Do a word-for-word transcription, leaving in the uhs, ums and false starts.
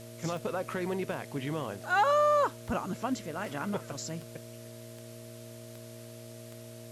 Can I put that cream on your back? Would you mind? Oh, put it on the front if you like, Jan. I'm not fussy.